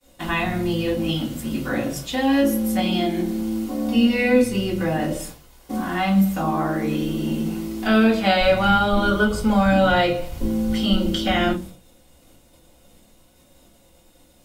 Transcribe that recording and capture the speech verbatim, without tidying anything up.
Hire me to paint zebras. Just saying. Dear zebras, I'm sorry. Okay, well, it looks more like pink camp.